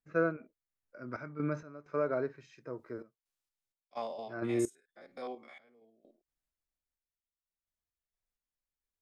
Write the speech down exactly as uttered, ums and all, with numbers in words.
مثلًا باحب مثلًا أتفرّج عليه في الشتا وكده. آه، آه، يعني بيحس الجو بيبقى حلو